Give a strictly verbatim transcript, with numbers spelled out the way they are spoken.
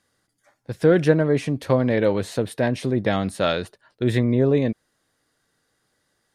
The third-generation Tornado was substantially downsized, losing nearly an